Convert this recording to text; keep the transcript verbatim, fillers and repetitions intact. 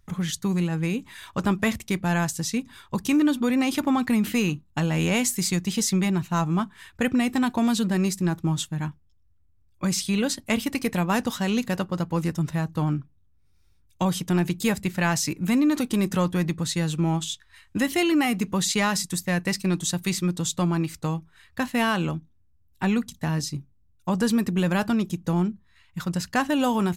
Χριστού δηλαδή, όταν παίχτηκε η παράσταση, ο κίνδυνος μπορεί να είχε απομακρυνθεί, αλλά η αίσθηση ότι είχε συμβεί ένα θαύμα πρέπει να ήταν ακόμα ζωντανή στην ατμόσφαιρα. Ο Αισχύλος έρχεται και τραβάει το χαλί κάτω από τα πόδια των θεατών. Όχι, τον αδικεί αυτή η φράση. Δεν είναι το κινητρό του εντυπωσιασμός. Δεν θέλει να εντυπωσιάσει τους θεατές και να τους αφήσει με το στόμα ανοιχτό. Κάθε άλλο. Αλλού κοιτάζει. Όντας με την πλευρά των νικητών, έχοντας κάθε λόγο να